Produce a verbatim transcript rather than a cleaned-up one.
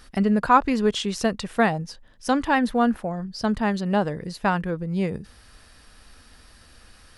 and in the copies which she sent to friends, sometimes one form, sometimes another, is found to have been used.